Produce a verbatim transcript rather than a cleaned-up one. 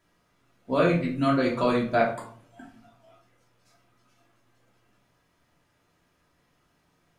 Why did not I call you back?